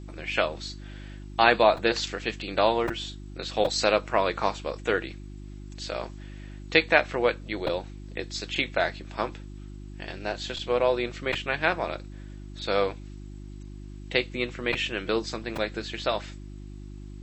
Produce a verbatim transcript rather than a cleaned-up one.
on their shelves. I bought this for fifteen dollars. This whole setup probably cost about thirty dollars. So take that for what you will. It's a cheap vacuum pump, and that's just about all the information I have on it. So take the information and build something like this yourself.